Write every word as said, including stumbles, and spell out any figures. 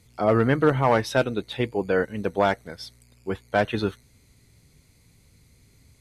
I remember how I sat on the table there in the blackness, with patches of